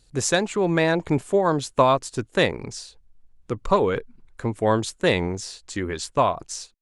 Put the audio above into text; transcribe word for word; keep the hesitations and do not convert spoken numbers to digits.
The sensual man conforms thoughts to things. The poet conforms things to his thoughts.